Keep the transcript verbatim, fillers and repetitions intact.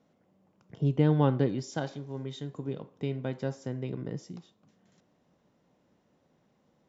He then wondered if such information could be obtained by just sending a message